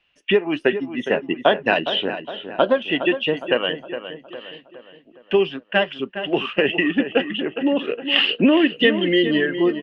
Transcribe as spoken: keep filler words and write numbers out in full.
первую статью десятую, а дальше? А дальше идет часть вторая. Тоже так же плохо, так же плохо. Но, тем не менее, вот